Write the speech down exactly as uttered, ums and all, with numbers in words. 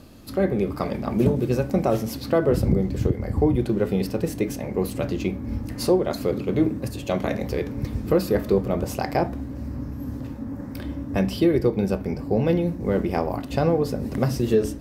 Subscribe and leave a comment down below, because at ten thousand subscribers I'm going to show you my whole YouTube revenue statistics and growth strategy. So without further ado, let's just jump right into it. First we have to open up the Slack app, and here it opens up in the home menu where we have our channels and the messages.